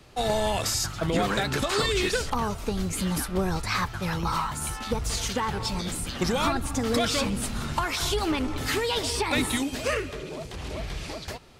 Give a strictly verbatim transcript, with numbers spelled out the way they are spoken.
I'm You're back to the lead. All things in this world have their laws, yet stratagems, constellations are human creations. Thank you.